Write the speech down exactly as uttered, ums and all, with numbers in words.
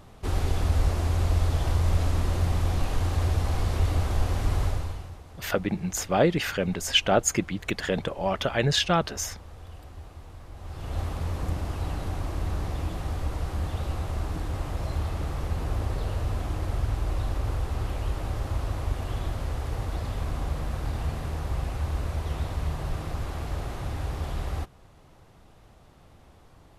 Verbinden zwei durch fremdes Staatsgebiet getrennte Orte eines Staates.